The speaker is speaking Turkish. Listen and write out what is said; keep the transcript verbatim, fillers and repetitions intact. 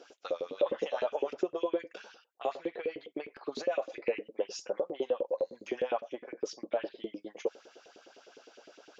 Yani Orta Doğu ve Afrika'ya gitmek, Kuzey Afrika'ya gitmek istemem. Yine Güney Afrika kısmı belki ilginç olur.